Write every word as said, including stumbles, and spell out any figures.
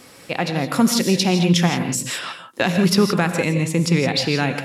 I don't know, constantly changing trends. We talk about it in this interview, actually, like